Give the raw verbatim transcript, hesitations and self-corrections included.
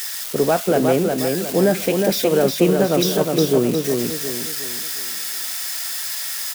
Probablement un efecte sobre el timbre dels nostres ulls.